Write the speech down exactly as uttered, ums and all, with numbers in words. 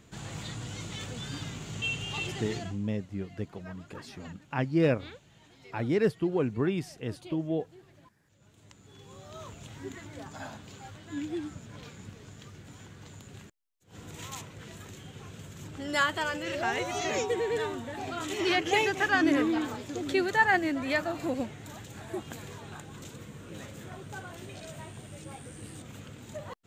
este medio de comunicación. Ayer, ayer estuvo el Breeze, estuvo...